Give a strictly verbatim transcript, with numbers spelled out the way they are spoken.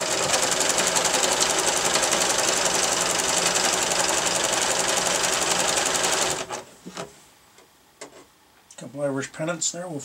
Couple Irish pennants there. We'll